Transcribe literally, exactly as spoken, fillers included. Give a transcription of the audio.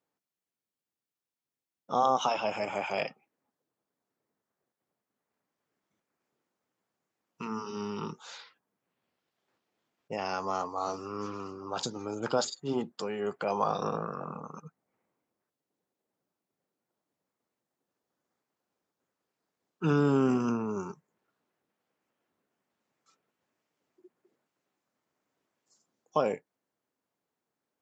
ああ、はいはいはいはいはい。うーん。いや、まあまあ、うーん、ま、ちょっと難しいというか、まあ、うーん。はい。